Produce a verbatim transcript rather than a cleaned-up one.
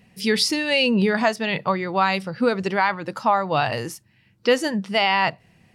If you're suing your husband or your wife or whoever the driver of the car was, doesn't that